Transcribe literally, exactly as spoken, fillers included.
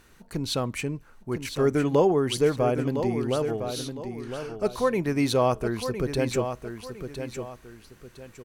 consumption, which consumption, further lowers which their further vitamin, lowers D levels. Their vitamin D levels. According to these authors, According the potential, authors, the potential, authors, the potential